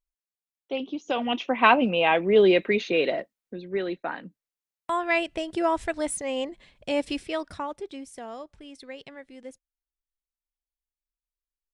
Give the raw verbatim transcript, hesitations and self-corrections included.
Thank you so much for having me. I really appreciate it. It was really fun. All right, thank you all for listening. If you feel called to do so, please rate and review this